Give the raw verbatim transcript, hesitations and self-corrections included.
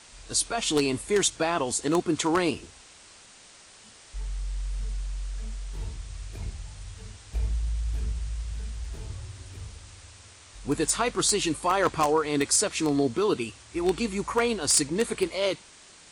especially in fierce battles in open terrain. With its high-precision firepower and exceptional mobility, it will give Ukraine a significant edge.